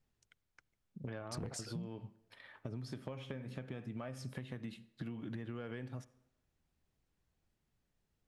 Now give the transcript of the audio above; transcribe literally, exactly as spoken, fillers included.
zu Ja, wechseln? also, also musst dir vorstellen, ich habe ja die meisten Fächer, die ich, die du, die du erwähnt hast,